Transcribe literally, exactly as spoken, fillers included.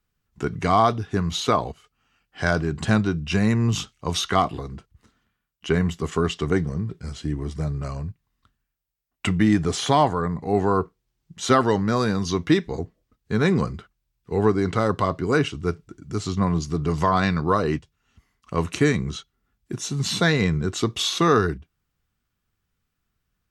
that God himself had intended James of Scotland, James the First of England, as he was then known, to be the sovereign over several millions of people in England, over the entire population. That this is known as the divine right of kings. It's insane. It's absurd.